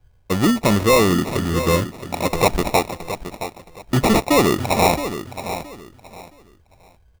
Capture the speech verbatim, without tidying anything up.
один понравились они, да? От капли. И ты скорость.